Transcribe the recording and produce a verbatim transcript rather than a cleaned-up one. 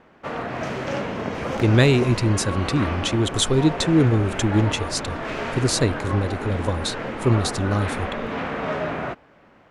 In May eighteen seventeen, she was persuaded to remove to Winchester for the sake of medical advice from Mister Lyford.